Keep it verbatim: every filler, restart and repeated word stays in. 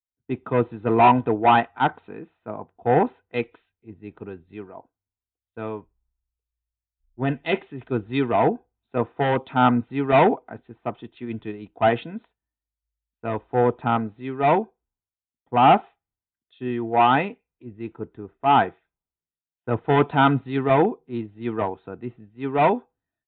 because it's along the y-axis, so of course x is equal to zero. So when x is equal to zero, so four times zero, I just substitute into the equations. So four times zero plus two y is equal to five. So four times zero is zero. So this is zero.